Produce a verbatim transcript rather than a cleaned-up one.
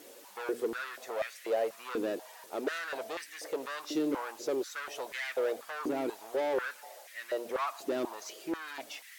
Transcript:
very familiar to us, the idea that a man in a business convention or in some social gathering pulls out his wallet and then drops down this huge